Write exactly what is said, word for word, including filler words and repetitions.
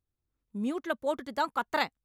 மியூட்ல போட்டுட்டு தான் கத்தறேன்.